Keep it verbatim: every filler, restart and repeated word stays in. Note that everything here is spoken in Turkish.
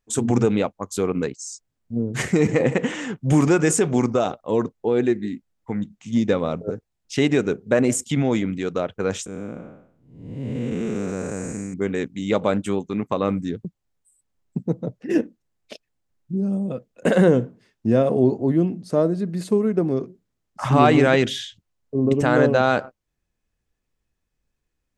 Yoksa burada mı yapmak zorundayız? Hı. Burada dese burada. Or öyle bir komikliği de vardı. Şey diyordu, ben Eskimo'yum diyordu arkadaşlar. Böyle bir yabancı olduğunu falan diyor. Ya ya o oyun sadece bir soruyla mı Hayır sınırlı? hayır. Bir Sorularım tane daha var. daha